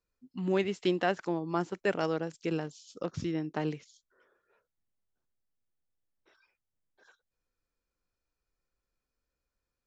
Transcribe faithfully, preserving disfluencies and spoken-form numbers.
muy distintas, como más aterradoras que las occidentales.